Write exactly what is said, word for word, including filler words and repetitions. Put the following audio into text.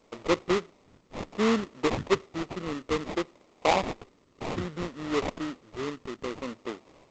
Objective: School District Teaching Internship, Past C B E S T, June two thousand two.